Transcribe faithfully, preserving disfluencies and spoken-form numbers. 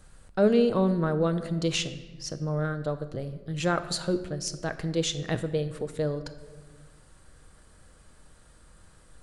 "Only on my one condition," said Morin doggedly, and Jacques was hopeless of that condition ever being fulfilled.